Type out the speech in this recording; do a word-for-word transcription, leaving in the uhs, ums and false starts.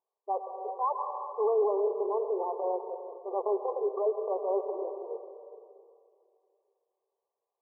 But if that's the way we're implementing our various systems, so that when somebody breaks their various systems,